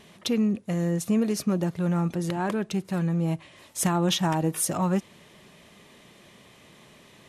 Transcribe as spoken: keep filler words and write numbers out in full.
Čin, e, snimili smo dakle u Novom Pazaru, čitao nam je Savo Šarec. Ove